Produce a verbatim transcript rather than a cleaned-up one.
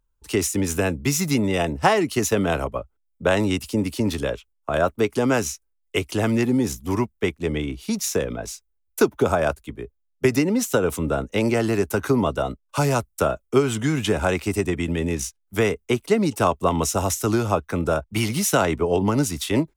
Podcast'imizden bizi dinleyen herkese merhaba. Ben Yetkin Dikinciler. Hayat beklemez. Eklemlerimiz durup beklemeyi hiç sevmez. Tıpkı hayat gibi. Bedenimiz tarafından engellere takılmadan hayatta özgürce hareket edebilmeniz ve eklem iltihaplanması hastalığı hakkında bilgi sahibi olmanız için